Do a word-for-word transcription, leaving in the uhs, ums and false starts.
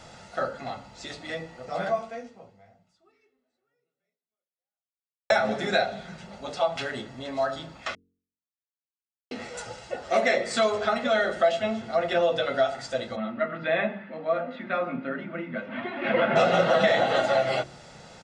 Kirk, come on. C S B A? Talk about Facebook, man. Sweet. Yeah, we'll do that. We'll talk dirty. Me and Marky. Okay, so how many people are freshmen? I want to get a little demographic study going on. Represent? What, what? two thousand thirty? What do you guys think? Okay.